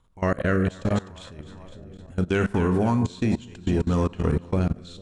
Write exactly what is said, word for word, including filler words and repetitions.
are aristocracy, and therefore long ceased to be a military class.